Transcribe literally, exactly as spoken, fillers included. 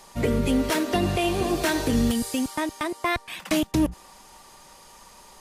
Tình tình toan toan tình toan tình mình tình tan tan tan tình.